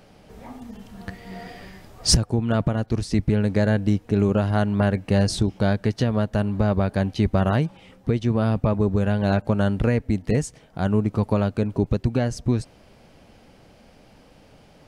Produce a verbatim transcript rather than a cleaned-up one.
Sakumna aparatur sipil negara di Kelurahan Marga Suka, Kecamatan Babakan, Ciparai, poe Jumaah pabeberang ngalakonan rapid test anu dikokolakeun ku petugas pus